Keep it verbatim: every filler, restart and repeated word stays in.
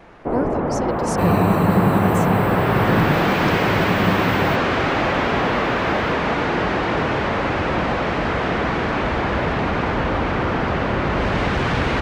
Porthos had discovered the ruins.